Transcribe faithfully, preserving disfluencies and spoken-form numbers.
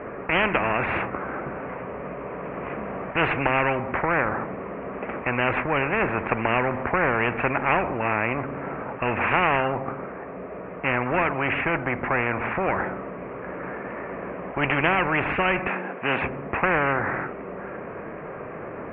and us this model prayer. And that's what it is. It's a model prayer. It's an outline of how and what we should be praying for. We do not recite this prayer